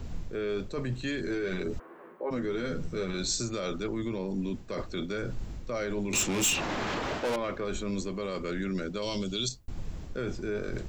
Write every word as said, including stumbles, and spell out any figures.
E, tabii ki e, ona göre e, sizler de uygun olduğu takdirde dahil olursunuz. Olan arkadaşlarımızla beraber yürümeye devam ederiz. Evet, e,